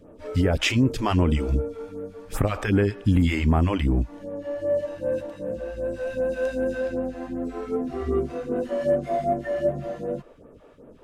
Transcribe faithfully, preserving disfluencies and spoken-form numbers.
Iacint Manoliu, fratele Liei Manoliu.